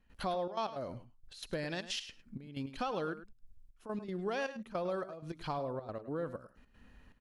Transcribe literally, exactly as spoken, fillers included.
Colorado, Spanish, meaning colored, from the red color of the Colorado River.